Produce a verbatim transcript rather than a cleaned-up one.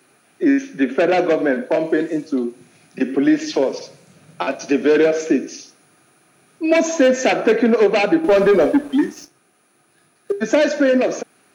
is the federal government pumping into the police force at the various states. Most states have taken over the funding of the police. Besides paying of